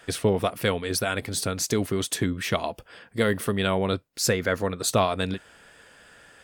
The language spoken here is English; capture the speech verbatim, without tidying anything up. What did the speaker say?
flaw of that film is that Anakin's turn still feels too sharp. Going from, you know, I want to save everyone at the start, and then